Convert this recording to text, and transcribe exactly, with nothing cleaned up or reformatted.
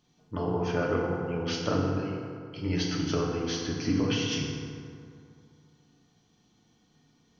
Mą ofiarą nieustannej i niestrudzonej wstydliwości.